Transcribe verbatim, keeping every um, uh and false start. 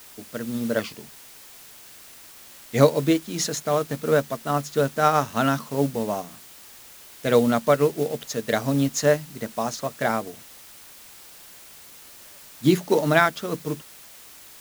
tu první vraždu. Jeho obětí se stala teprve patnáctiletá Hana Chloubová, kterou napadl u obce Drahonice, kde pásla krávu. Dívku omráčil prudký